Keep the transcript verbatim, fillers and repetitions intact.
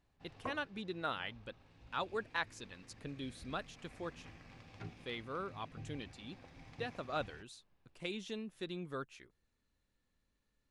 It cannot be denied, but outward accidents conduce much to fortune. Favor, opportunity, death of others, occasion fitting virtue.